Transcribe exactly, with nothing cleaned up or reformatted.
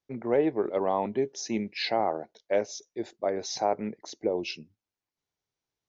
Gravel around it seemed charred, as if by a sudden explosion.